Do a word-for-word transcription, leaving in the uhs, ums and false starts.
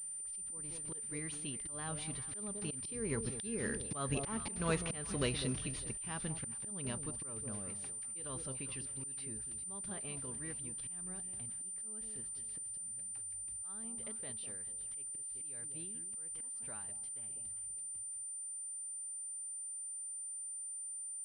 sixty forty split rear seat allows you to fill up the interior with gear, while the active noise cancellation keeps the cabin from filling up with road noise. It also features Bluetooth, multi-angle rear view camera, and Eco Assist system. Find adventure. Take the C R V for a test drive today.